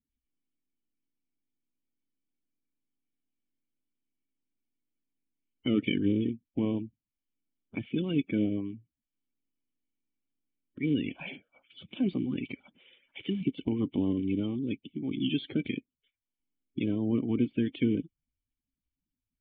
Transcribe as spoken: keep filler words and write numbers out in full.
Okay, really? Well, I feel like, um, really, I sometimes I'm like, I feel like it's overblown, you know? Like, you, you just cook it. You know, what what is there to it?